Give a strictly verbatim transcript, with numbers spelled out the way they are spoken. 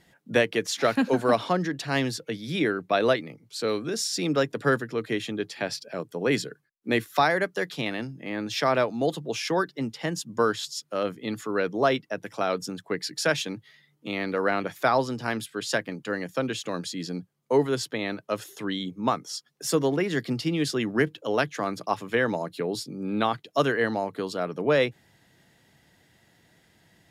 that gets struck over a hundred times a year by lightning. So this seemed like the perfect location to test out the laser. And they fired up their cannon and shot out multiple short, intense bursts of infrared light at the clouds in quick succession, and around a thousand times per second during a thunderstorm season over the span of three months. So the laser continuously ripped electrons off of air molecules, knocked other air molecules out of the way,